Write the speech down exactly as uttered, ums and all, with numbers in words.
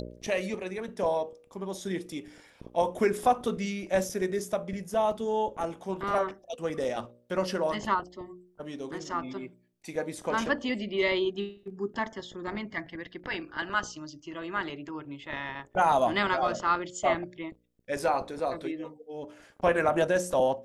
Cioè, io praticamente ho, come posso dirti, ho quel fatto di essere destabilizzato al contrario Ah, della tua idea, però ce l'ho ancora, esatto, capito? esatto. Quindi ti capisco al No, infatti io cento per cento. ti direi di buttarti assolutamente anche perché poi al massimo se ti trovi male ritorni, cioè non Brava, è una brava, cosa per brava. sempre, Esatto, esatto. Io capito? poi nella mia testa ho